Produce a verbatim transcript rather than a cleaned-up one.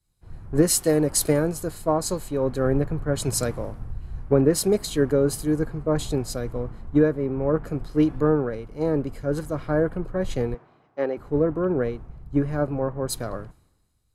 This then expands the fossil fuel during the compression cycle. When this mixture goes through the combustion cycle, you have a more complete burn rate, and because of the higher compression and a cooler burn rate, you have more horsepower.